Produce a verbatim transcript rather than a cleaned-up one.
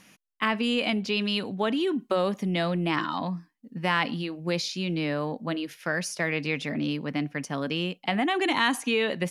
Abby and Jamie, what do you both know now that you wish you knew when you first started your journey with infertility? And then I'm going to ask you the